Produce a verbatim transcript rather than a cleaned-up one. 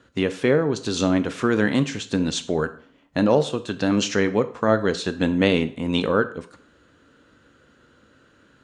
The affair was designed to further interest in the sport and also to demonstrate what progress had been made in the art of